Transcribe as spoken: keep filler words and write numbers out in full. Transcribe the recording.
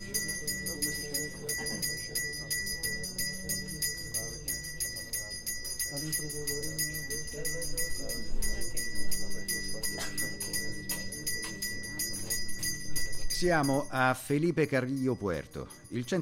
Siamo a Felipe Carrillo Puerto, il centro